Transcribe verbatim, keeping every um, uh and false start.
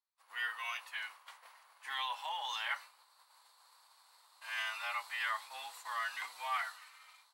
we are going to drill a hole there, and that'll be our hole for our new wire.